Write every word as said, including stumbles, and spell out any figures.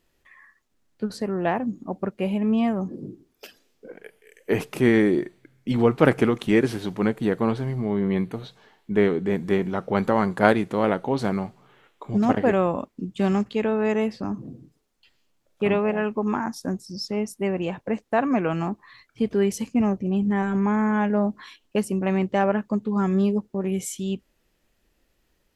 Tu celular, o porque es el miedo. Es que igual para qué lo quieres, se supone que ya conoces mis movimientos de, de, de la cuenta bancaria y toda la cosa, ¿no? Como No, para que... pero yo no quiero ver eso. Quiero ver algo más, entonces deberías prestármelo, ¿no? Si tú dices que no tienes nada malo, que simplemente hablas con tus amigos, pobrecito.